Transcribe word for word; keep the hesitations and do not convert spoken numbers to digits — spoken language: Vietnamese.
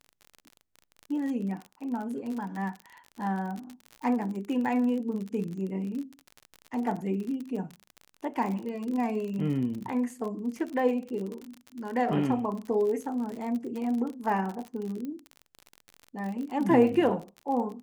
Như gì nhỉ? Anh nói gì? Anh bảo là, à, anh cảm thấy tim anh như bừng tỉnh gì đấy. Anh cảm thấy như kiểu tất cả những cái ngày Ừm. anh sống trước đây, kiểu, nó đều ở trong Ừm. bóng tối, xong rồi em tự nhiên em bước vào các thứ. Đấy, em thấy, Ừm. kiểu, ồ,